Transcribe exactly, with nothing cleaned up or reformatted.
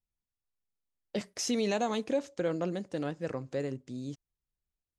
Es similar a Minecraft, pero realmente no es de romper el piso.